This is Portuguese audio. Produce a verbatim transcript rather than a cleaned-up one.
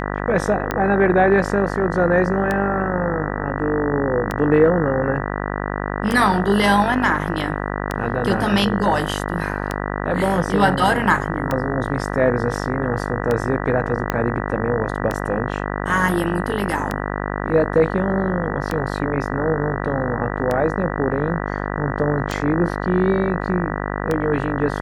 Tipo, essa, mas na verdade essa O Senhor dos Anéis não é a, a do, do Leão, não, né? Não, do Leão é Nárnia, A da que eu também Nárnia. gosto. É bom, assim, Eu um- adoro Nárnia. uns, uns mistérios assim, né? Umas fantasias. Piratas do Caribe também eu gosto bastante. Ai, é muito legal. E até que um, assim, uns filmes não, não tão atuais, né? Porém, não tão antigos que, que hoje em dia